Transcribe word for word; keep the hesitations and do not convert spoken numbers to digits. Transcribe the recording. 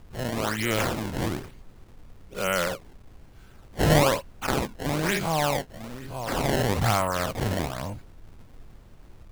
Oh my god. Uh, well, I recall, recall power up tomorrow.